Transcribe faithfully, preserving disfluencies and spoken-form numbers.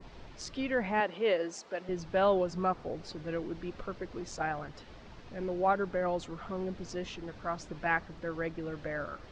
Skeeter had his, but his bell was muffled so that it would be perfectly silent, and the water barrels were hung in position across the back of their regular bearer.